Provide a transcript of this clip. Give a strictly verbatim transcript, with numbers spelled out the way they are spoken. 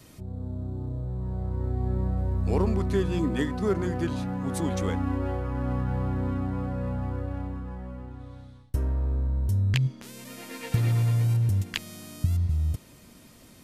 Уран бүтээлийн нэгдүгээр нэгдэл үзүүлж байна.